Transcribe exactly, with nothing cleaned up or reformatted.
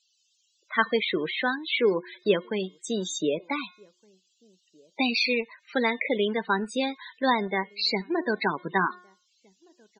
他会数双数，也会系鞋带。但是富兰克林的房间乱得什么都找不到。